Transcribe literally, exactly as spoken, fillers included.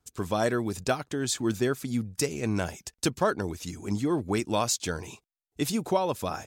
Provider with doctors who are there for you day and night to partner with you in your weight loss journey. If you qualify,